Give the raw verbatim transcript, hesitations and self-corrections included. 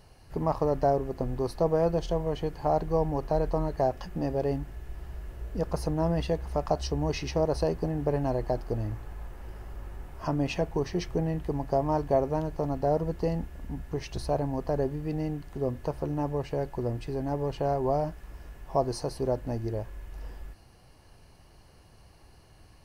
که من خدا دور بتم. دوستا باید داشته باشید هرگاه موترتان را که عقب میبرین این قسم نمیشه که فقط شما شیشه را سعی کنین برین حرکت کنین. همیشه کوشش کنین که مکمل گردنتان دور بتین، پشت سر موتر ببینین کدام طفل نباشه، کدام چیز نباشه و حادثه صورت نگیره.